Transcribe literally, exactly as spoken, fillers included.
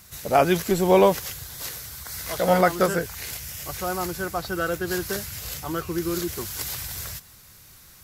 রাজীব কিছু বলো, কেমন লাগতেছে? অসহায় মানুষের পাশে দাঁড়াতে পেরেছে আমরা খুবই গর্বিত।